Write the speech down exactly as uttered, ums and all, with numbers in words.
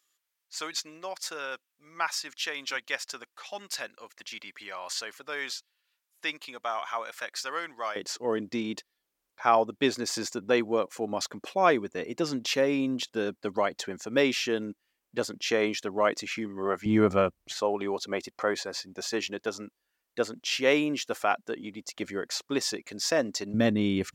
So it's not a massive change, I guess, to the content of the G D P R. So for those thinking about how it affects their own rights, or indeed how the businesses that they work for must comply with it, it doesn't change the, the right to information. It doesn't change the right to human review of a solely automated processing decision. It doesn't doesn't change the fact that you need to give your explicit consent in many, if